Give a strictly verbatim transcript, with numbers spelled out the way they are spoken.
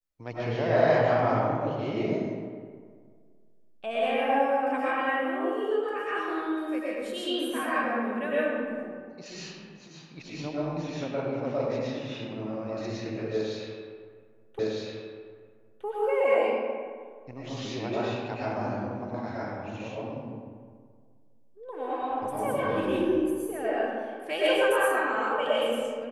Como é Como é que que é? é? Camarão aqui? Era camarão e o macarrão com fettuccine, sabe? Ao molho branco. Isso, isso, isso Isso não, não, isso isso lembra não muito lembra Fazenda de Fazenda de Chico, Chico, não, não é não é esse tipo esse. desse. Por quê? Eu não Eu não sei, eu sei, eu acho que é acho que camarão com camarão com macarrão macarrão só. só. Nossa, é uma Provavelmente. delícia. Fez essa salada, é isso?